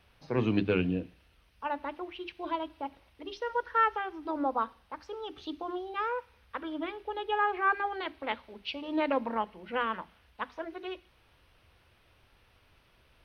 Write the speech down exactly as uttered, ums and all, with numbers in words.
Srozumitelně. Ale tatoušičku, heleďte, když jsem odcházel z domova, tak si mě připomínal, abych venku nedělal žádnou neplechu, čili nedobrotu, že ano. Tak jsem tedy